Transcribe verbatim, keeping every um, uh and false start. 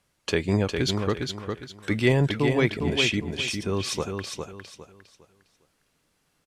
taking up his crook, his crook, began to awaken the sheep that still slept.